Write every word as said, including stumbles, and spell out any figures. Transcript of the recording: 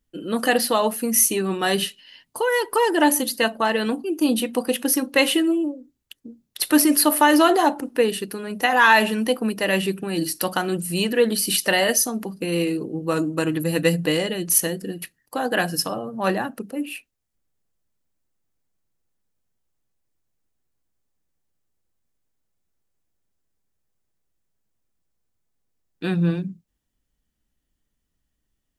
Não quero soar ofensivo, mas qual é, qual é a graça de ter aquário? Eu nunca entendi, porque, tipo assim, o peixe não. Tipo assim, tu só faz olhar pro peixe, tu não interage, não tem como interagir com eles. Tocar no vidro, eles se estressam porque o ba- barulho reverbera, etcétera. Tipo, qual é a graça? É só olhar pro peixe? Uhum.